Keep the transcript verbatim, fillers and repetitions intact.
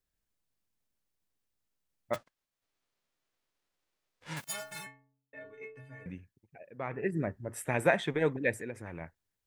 أوي، إيه التفاهة دي؟ بعد إذنك ما تستهزأش بيا وتجيب لي أسئلة سهلة.